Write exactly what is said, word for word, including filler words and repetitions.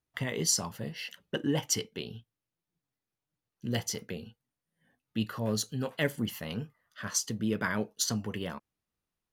Okay, it is selfish, but let it be. Let it be. Because not everything has to be about somebody else.